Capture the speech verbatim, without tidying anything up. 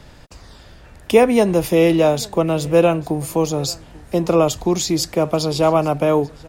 Què havien de fer elles quan es veren confoses entre les cursis que passejaven a peu